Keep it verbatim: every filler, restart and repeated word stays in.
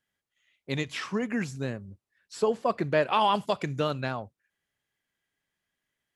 And it triggers them so fucking bad. Oh, I'm fucking done now.